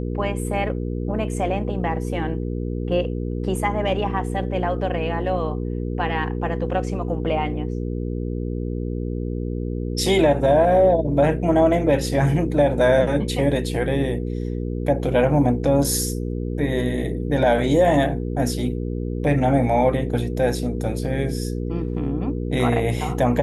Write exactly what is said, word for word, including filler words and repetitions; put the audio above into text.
puede ser una excelente inversión que quizás deberías hacerte el autorregalo para, para tu próximo cumpleaños. Sí, la verdad va a ser como una buena inversión, la verdad, chévere, chévere capturar los momentos de, de la vida, así, pues una memoria y cositas así, entonces Ujú, eh, correcto. tengo que